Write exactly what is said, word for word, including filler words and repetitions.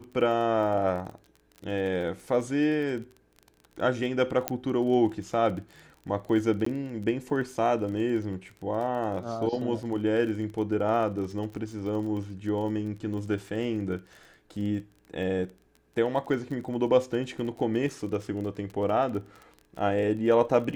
pra é, fazer agenda pra cultura woke, sabe? Uma coisa bem, bem forçada mesmo, tipo, ah, Ah, somos sim. mulheres empoderadas, não precisamos de homem que nos defenda, que é, tem uma coisa que me incomodou bastante, que no começo da segunda temporada, a Ellie, ela tá